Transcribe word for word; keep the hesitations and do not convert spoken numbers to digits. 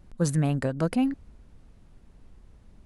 Was the man good looking?